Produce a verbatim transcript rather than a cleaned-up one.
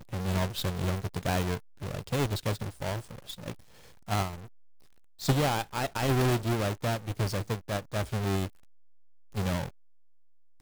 and then all of a sudden you don't get the guy you're, you're like, hey, this guy's going to fall for us. Like, um, so yeah, I, I really do like that because I think that definitely, you know,